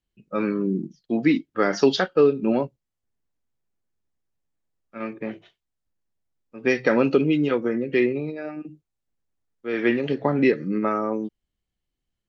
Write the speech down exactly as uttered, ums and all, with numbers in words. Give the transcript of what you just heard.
ừm, thú vị và sâu sắc hơn đúng không? Ok, ok, cảm ơn Tuấn Huy nhiều về những cái ờ, về về những cái quan điểm mà